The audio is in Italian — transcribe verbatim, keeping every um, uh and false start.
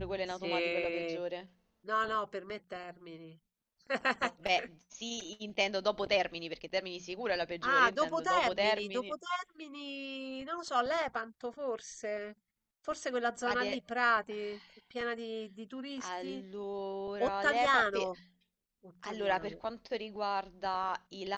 quella in automatico è la Se... peggiore. No, no, per me Termini. No, beh, sì, intendo dopo Termini, perché Termini sicuro è la peggiore, io Ah, dopo intendo dopo Termini, dopo Termini. Termini, non lo so, Lepanto forse. Forse quella zona lì, Ade- Prati, piena di, di turisti. Allora, l'EPA per... Ottaviano. allora, per Ottaviano. quanto riguarda i